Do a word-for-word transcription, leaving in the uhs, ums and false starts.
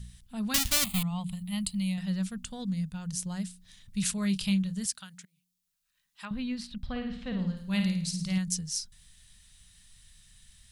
I went over all that Antonio had ever told me about his life before he came to this country. How he used to play the fiddle at weddings and dances.